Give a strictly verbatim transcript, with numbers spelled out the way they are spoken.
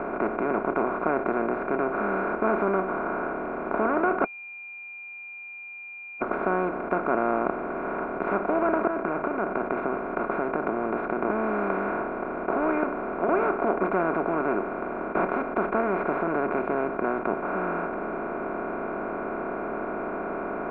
っていうようなことが書かれてるんですけど、まあそのコロナ禍たくさん行ったから社交がなくなって楽になったって人もたくさんいたと思うんですけど、こういう親子みたいなところでパチッとふたりでしか住んでなきゃいけないってなると、